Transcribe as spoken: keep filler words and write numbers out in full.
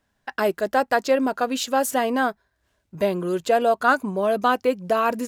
आयकतां ताचेर म्हाका विश्वास जायना. बेंगळूरच्या लोकांक मळबांत एक दार दिसता.